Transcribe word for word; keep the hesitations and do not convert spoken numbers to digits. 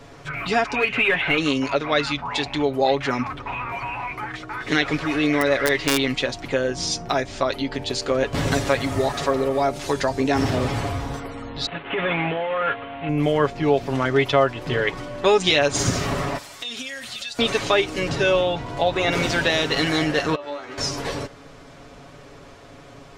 You have to wait till you're hanging, otherwise you just do a wall jump. And I completely ignore that Raritanium chest because I thought you could just go ahead. I thought you walked for a little while before dropping down the hole. Just giving more and more fuel for my retarded theory. Oh yes. And here you just need to fight until all the enemies are dead, and then the level ends.